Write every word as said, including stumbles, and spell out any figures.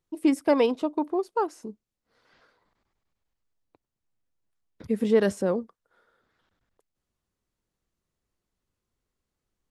e fisicamente ocupam espaço. Refrigeração.